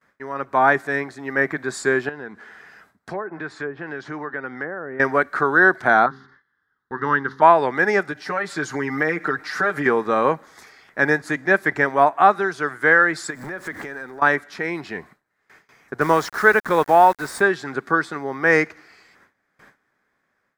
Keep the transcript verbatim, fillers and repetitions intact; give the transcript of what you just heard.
You want to buy things and you make a decision. And important decision is who we're going to marry and what career path we're going to follow. Many of the choices we make are trivial, though, and insignificant, while others are very significant and life-changing. The most critical of all decisions a person will make